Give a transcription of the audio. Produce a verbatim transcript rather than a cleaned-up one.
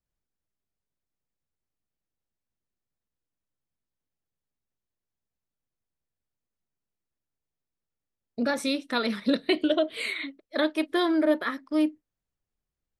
Enggak sih, kalau yang Milo Milo. Rock itu menurut aku itu